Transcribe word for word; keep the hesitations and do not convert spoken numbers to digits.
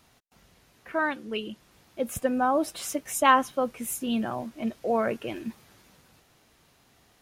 Currently, it's the most successful casino in Oregon.